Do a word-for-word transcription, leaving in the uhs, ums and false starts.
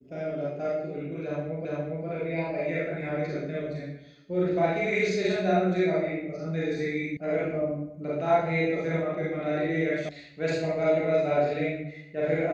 रहता है लद्दाख तो बिल्कुल जाऊँगा जाऊँगा पर अभी आप आइए अपन यहाँ भी चलते हैं उज्जैन। और बाकी भी हिल स्टेशन जाना मुझे काफ़ी पसंद है जैसे कि अगर म लद्दाख है तो फिर वहाँ पे मनाली भी एक अच्छा वेस्ट बंगाल के पास दार्जिलिंग या फिर